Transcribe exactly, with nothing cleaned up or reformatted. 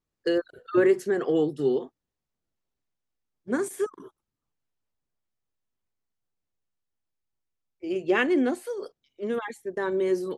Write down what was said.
e, öğretmen olduğu. Nasıl e, yani nasıl üniversiteden mezun